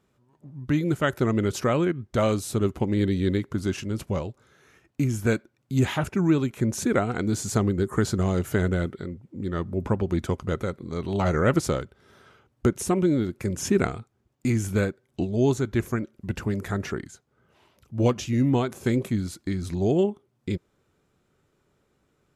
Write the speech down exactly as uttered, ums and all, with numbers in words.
being the fact that I'm in Australia does sort of put me in a unique position as well, is that you have to really consider, and this is something that Chris and I have found out, and, you know, we'll probably talk about that in a later episode, but something to consider is that laws are different between countries. What you might think is, is law in